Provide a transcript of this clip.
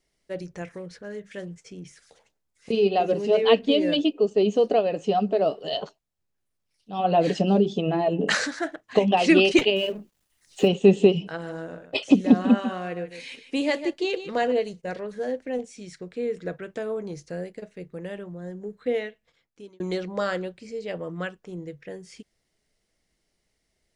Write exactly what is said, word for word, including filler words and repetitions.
Garita Rosa de Francisco. Sí, la Es muy versión. Aquí en divertida. México se hizo otra versión, pero ugh, no, la versión original con Creo que... Galleque. Sí, sí, sí. Ah, claro. Fíjate que Margarita Rosa de Francisco, que es la protagonista de Café con Aroma de Mujer, tiene un hermano que se llama Martín de Francisco.